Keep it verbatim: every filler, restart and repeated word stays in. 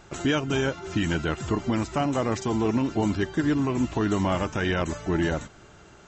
Biyagdaya Tineder Türkmenistan garaşdyrlygynyň on sekiz ýyllygyny toýlamaga taýýarlyk görýär.